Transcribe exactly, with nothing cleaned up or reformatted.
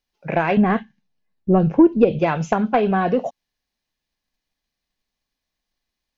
ร้ายนักหล่อนพูดเหยียดหยามซ้ำไปมาด้วย